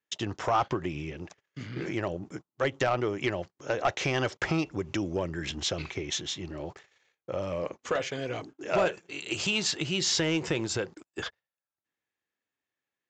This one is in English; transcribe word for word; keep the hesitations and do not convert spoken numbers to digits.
in property and, mm-hmm. you know, right down to, you know, a, a can of paint would do wonders in some cases, you know. Uh, Freshen it up. Uh, but he's he's saying things that